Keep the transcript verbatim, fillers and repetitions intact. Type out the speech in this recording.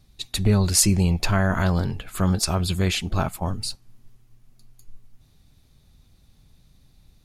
to be able to see the entire island from its observation platforms.